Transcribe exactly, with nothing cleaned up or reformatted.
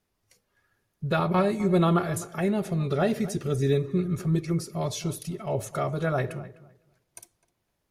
Dabei übernahm er als einer von drei Vizepräsidenten im Vermittlungsausschuss die Aufgabe der Leitung.